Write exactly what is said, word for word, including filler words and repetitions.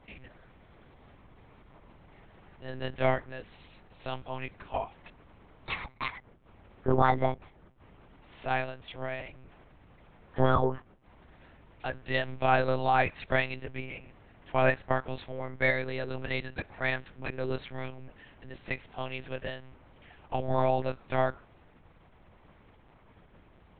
In the darkness, some pony coughed. Who was it? Silence rang. Who? A dim violet light sprang into being. Twilight sparkles form barely illuminated the cramped, windowless room and the six ponies within. A world of dark